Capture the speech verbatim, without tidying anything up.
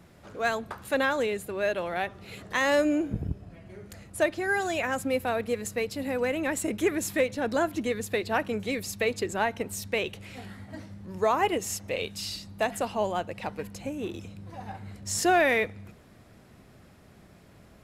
Well, finale is the word, all right. Um, so Kiralee asked me if I would give a speech at her wedding. I said, give a speech. I'd love to give a speech. I can give speeches. I can speak. Write a speech. That's a whole other cup of tea. So